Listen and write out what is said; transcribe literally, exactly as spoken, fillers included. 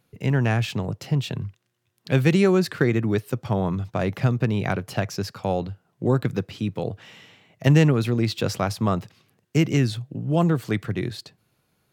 international attention. A video was created with the poem by a company out of Texas called Work of the People, and then it was released just last month. It is wonderfully produced.